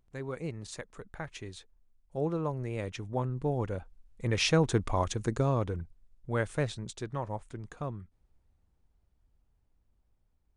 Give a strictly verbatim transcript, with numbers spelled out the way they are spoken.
They were in separate patches, all along the edge of one border, in a sheltered part of the garden, where pheasants did not often come.